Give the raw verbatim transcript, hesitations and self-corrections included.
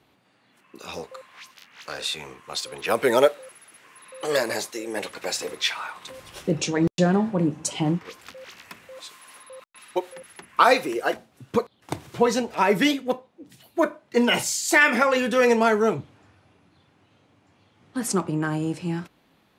The Hulk, I assume, must have been jumping on it. Man has the mental capacity of a child. The Dream Journal? What are you, ten? What? Ivy? I put poison ivy? What, what in the Sam hell are you doing in my room? Let's not be naive here.